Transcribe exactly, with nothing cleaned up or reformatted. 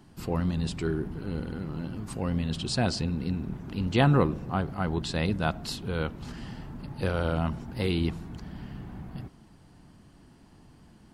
Foreign Minister, uh, Foreign Minister says. In in, in general, I, I would say that uh, uh, a